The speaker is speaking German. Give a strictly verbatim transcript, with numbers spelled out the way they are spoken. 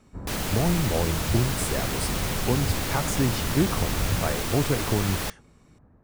Moin Moin und Servus und herzlich willkommen bei Motoreconomy